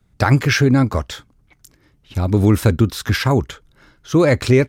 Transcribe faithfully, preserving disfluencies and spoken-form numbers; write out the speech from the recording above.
Dankeschön an Gott. Ich habe wohl verdutzt geschaut. So erklärt